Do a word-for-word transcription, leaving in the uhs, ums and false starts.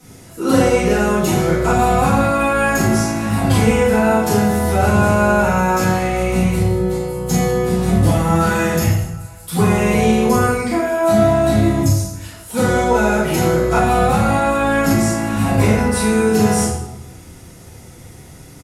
Lay down your arms, give up the fight. One, twenty-one cards, throw up your arms into the sky.